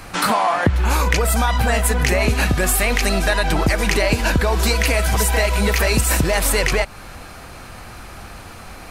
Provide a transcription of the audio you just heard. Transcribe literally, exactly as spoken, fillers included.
card. What's my plan today? The same thing that I do every day. Go get cash, put a stack in your face. Laugh, sit back.